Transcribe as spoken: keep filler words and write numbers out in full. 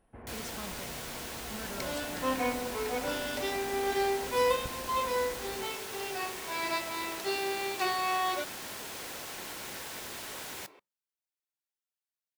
It is haunted. Murderers are